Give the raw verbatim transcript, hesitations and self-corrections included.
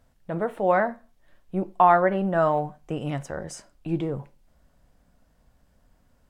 Number four, you already know the answers. You do.